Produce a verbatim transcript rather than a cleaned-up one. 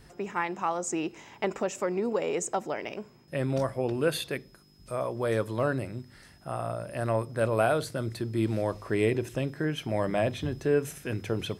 behind policy and push for new ways of learning. A more holistic uh, way of learning uh, and uh, that allows them to be more creative thinkers, more imaginative in terms of